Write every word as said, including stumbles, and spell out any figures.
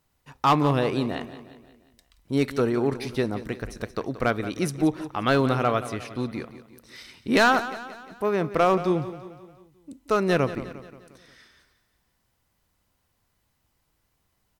A mnohé iné. Niektorí určite napríklad si takto upravili izbu a majú nahrávacie štúdio. Ja poviem pravdu, to nerobím.